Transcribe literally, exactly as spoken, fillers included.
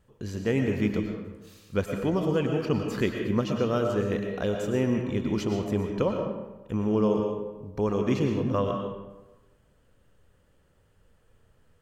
זה דני דויטו. והסיפור מאחורי הליהוק שלו מצחיק, כי מה שקרה זה, היוצרים ידעו שהם רוצים אותו, הם אמרו לו, בוא לאודישן, הוא אמר,